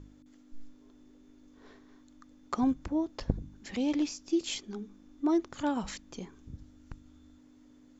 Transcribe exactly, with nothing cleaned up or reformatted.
компот в реалистичном майнкрафте